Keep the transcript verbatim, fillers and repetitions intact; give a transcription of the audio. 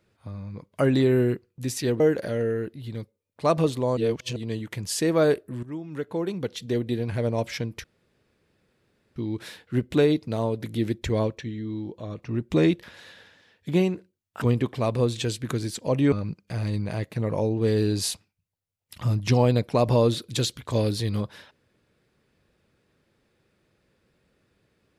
Um, earlier this year, or you know, Clubhouse launched, you know, you can save a room recording, but they didn't have an option to to replay it. Now they give it to out to you uh, to replay it. Again, I'm going to Clubhouse just because it's audio, um, and I cannot always uh, join a Clubhouse just because, you know,